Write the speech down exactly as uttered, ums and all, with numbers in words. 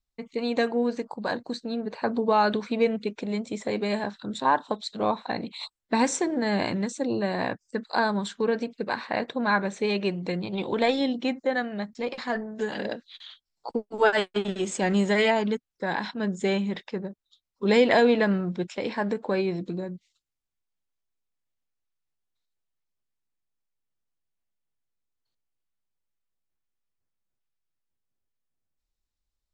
التاني ده جوزك وبقالكوا سنين بتحبوا بعض وفي بنتك اللي انتي سايباها، فمش عارفة بصراحة يعني. بحس ان الناس اللي بتبقى مشهورة دي بتبقى حياتهم عبثية جدا، يعني قليل جدا لما تلاقي حد كويس، يعني زي عيلة احمد زاهر كده. قليل قوي لما بتلاقي حد كويس بجد.